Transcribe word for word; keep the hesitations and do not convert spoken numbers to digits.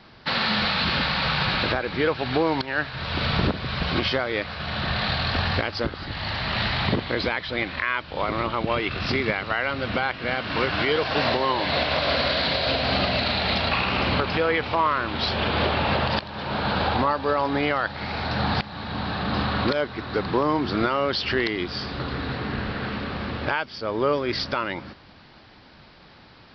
I've got a beautiful boom here. Let me show you. That's a, there's actually an apple. I don't know how well you can see that. Right on the back of that beautiful bloom. Perpelia Farms, Marlboro, New York. Look at the blooms in those trees. Absolutely stunning.